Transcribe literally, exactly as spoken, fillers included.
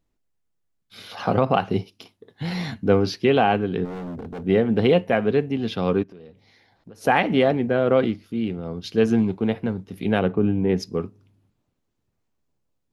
حرام عليك. ده مشكلة عادل إمام، ده, ده بيعمل، ده هي التعبيرات دي اللي شهرته يعني. بس عادي يعني، ده رأيك فيه، ما مش لازم نكون احنا متفقين على كل الناس برضه.